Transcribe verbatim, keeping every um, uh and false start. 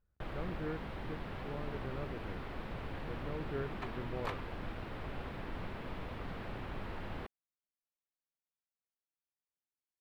Some dirt sticks longer than other dirt, but no dirt is immortal.